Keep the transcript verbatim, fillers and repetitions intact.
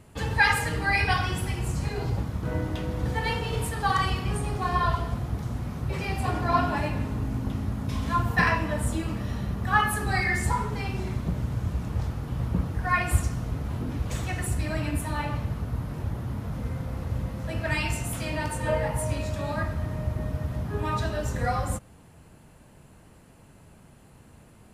Depressed and worry about these things too. But then I meet somebody and they say, wow, you dance on Broadway. How fabulous. You got somewhere or something. Christ, I get this feeling inside. Like when I used to stand outside of that stage door and watch all those girls